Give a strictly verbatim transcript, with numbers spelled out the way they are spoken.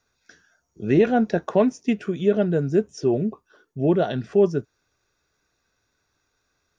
Während der konstituierenden Sitzung wurde ein Vorsitzender